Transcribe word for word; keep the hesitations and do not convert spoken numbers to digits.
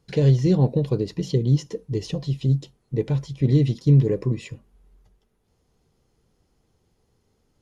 Oscarisé rencontre des spécialistes, des scientifiques, des particuliers victimes de la pollution.